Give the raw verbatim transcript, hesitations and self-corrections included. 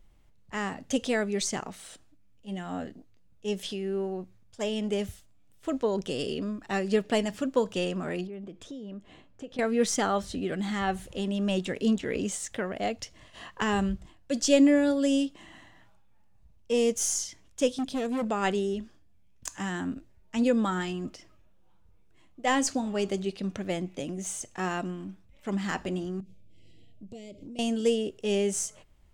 uh, take care of yourself. You know, if you play in the f- football game, uh, you're playing a football game or you're in the team, take care of yourself so you don't have any major injuries, correct? Um, but generally, it's taking care of your body um, and your mind. That's one way that you can prevent things um, from happening. But mainly is